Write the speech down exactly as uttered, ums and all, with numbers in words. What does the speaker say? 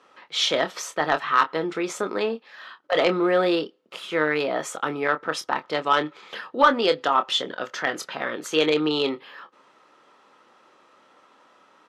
shifts that have happened recently, but I'm really curious on your perspective on, one, the adoption of transparency. And I mean,